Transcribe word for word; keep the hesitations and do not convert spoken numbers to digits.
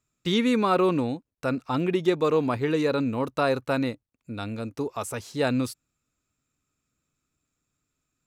TV ಮಾರೋನು ತನ್ ಅಂಗ್ಡಿಗೆ ಬರೋ ಮಹಿಳೆಯರನ್ ನೋಡ್ತಾ ಇರ್ತಾನೆ, ನಂಗಂತೂ ಅಸಹ್ಯ ಅನ್ನುಸ್ತು.